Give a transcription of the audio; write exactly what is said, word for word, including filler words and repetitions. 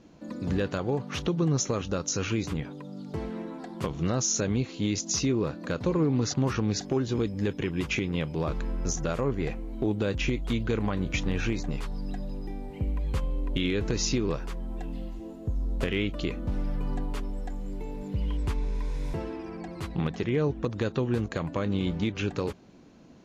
для того, чтобы наслаждаться жизнью. В нас самих есть сила, которую мы сможем использовать для привлечения благ, здоровья, удачи и гармоничной жизни. И эта сила — рейки. Материал подготовлен компанией Digital